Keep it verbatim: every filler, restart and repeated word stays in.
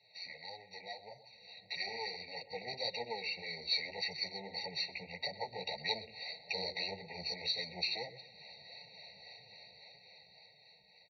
Nacional del Agua, que nos permita a todos eh, seguir ofreciendo los mejores frutos del campo, pero también todo aquello que produce nuestra industria.